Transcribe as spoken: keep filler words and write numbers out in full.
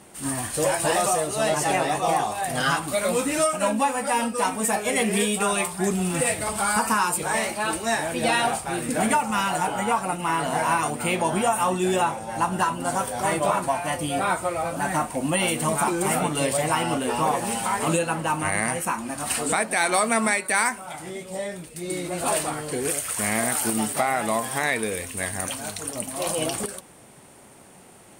โซลาเซลล์แก้วแก้วน้ำขนมไหว้พระจันทร์จากบริษัท เอส แอนด์ พี โดยคุณพัฒนาสิครับพี่ยาวพี่ยอดมาเหรอครับพี่ยอดกำลังมาเหรออ่าโอเคบอกพี่ยอดเอาเรือลำดำนะครับใครฝากบอกแกทีนะครับผมไม่ได้โทรศัพท์ใช้หมดเลยใช้ไลน์หมดเลยก็เอาเรือลำดำมาใช้สั่งนะครับป้าจ๋าร้องทำไมจ๊ะนะคุณป้าร้องไห้เลยนะครับ